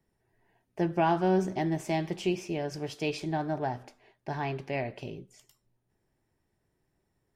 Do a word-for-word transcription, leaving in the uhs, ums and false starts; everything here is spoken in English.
The Bravos and the San Patricios were stationed on the left, behind barricades.